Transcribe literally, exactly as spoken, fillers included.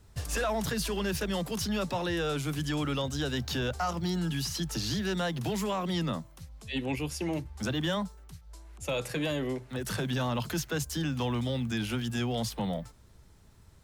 C'est la rentrée sur Rhône F M et on continue à parler euh, jeux vidéo le lundi avec euh, Armin du site J V Mag. Bonjour Armin. Et bonjour Simon. Vous allez bien ? Ça va très bien et vous ? Mais très bien. Alors que se passe-t-il dans le monde des jeux vidéo en ce moment ?